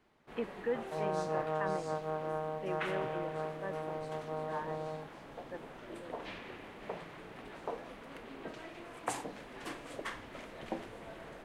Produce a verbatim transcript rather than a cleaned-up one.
If good things are coming, they will be a pleasant surprise.